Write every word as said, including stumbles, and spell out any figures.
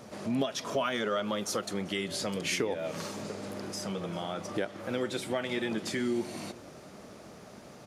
much quieter, I might start to engage some of sure. the uh, some of the mods. Yeah. And then we're just running it into two